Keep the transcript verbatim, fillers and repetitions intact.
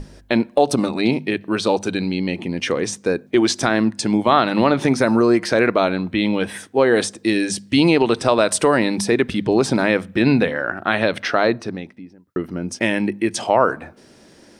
And ultimately, it resulted in me making a choice that it was time to move on. And one of the things I'm really excited about in being with Lawyerist is being able to tell that story and say to people, listen, I have been there. I have tried to make these improvements, and it's hard.